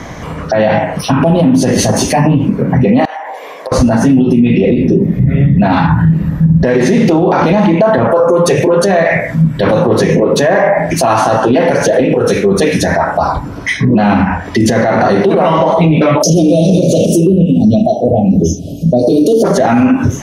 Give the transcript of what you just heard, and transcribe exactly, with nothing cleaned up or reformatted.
kayak apa nih yang bisa disajikan nih gitu. Akhirnya presentasi multimedia itu. Nah dari situ akhirnya kita dapat proyek-proyek, dapat proyek-proyek. Salah satunya kerjain proyek-proyek di Jakarta. Nah di Jakarta itu kelompok ini kelompok ini kerja di sini hanya empat orang itu. Waktu itu kerjaan